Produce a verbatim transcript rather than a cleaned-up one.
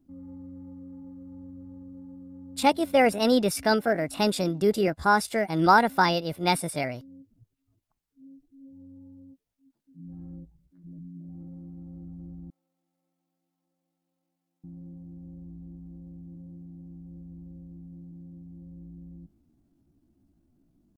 Check if there is any discomfort or tension due to your posture and modify it if necessary.